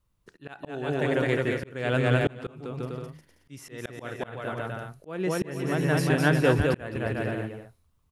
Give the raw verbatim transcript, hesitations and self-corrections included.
La, la, la, la creo que te estoy regalando un punto. Dice la cuarta. ¿Cuál es el animal nacional de Australia?